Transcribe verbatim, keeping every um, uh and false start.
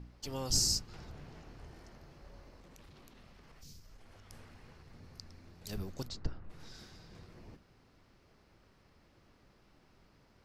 いきます。やべ、怒っちゃった。